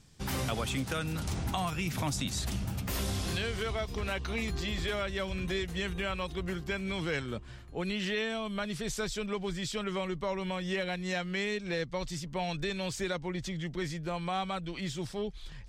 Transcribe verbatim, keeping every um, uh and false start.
À Washington, Henri Francisque. neuf heures à Conakry, dix heures à Yaoundé. Bienvenue à notre bulletin de nouvelles. Au Niger, manifestation de l'opposition devant le Parlement hier à Niamey. Les participants ont dénoncé la politique du président Mahamadou Issoufou